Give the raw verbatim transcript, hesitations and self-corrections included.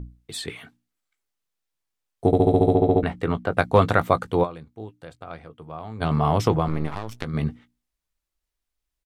Kuunnehtinut tätä kontrafaktuaalin puutteesta aiheutuvaa ongelmaa osuvammin ja hauskemmin,